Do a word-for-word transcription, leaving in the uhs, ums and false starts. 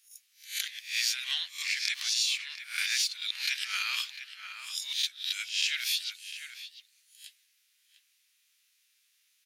Les Allemands occupent des positions à l'est de Montélimar, route de Vieux-le-Fil.